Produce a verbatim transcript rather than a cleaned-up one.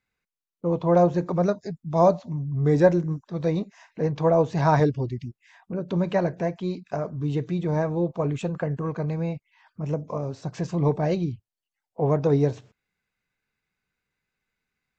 तो थोड़ा उसे मतलब एक बहुत मेजर तो नहीं, लेकिन थोड़ा उससे हाँ हेल्प होती थी। मतलब तुम्हें क्या लगता है कि बीजेपी जो है वो पॉल्यूशन कंट्रोल करने में मतलब सक्सेसफुल हो पाएगी ओवर द इयर्स?